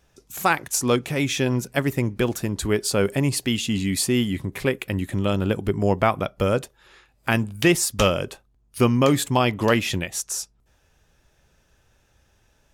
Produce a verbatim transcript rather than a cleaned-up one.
facts, locations, everything built into it. So any species you see, you can click and you can learn a little bit more about that bird. And this bird, the most migrationists,